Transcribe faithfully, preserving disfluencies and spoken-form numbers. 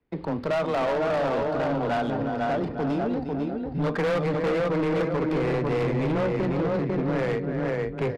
Encontrar la obra de Morales, ¿está disponible? No creo que esté disponible porque de mil novecientos ochenta y nueve que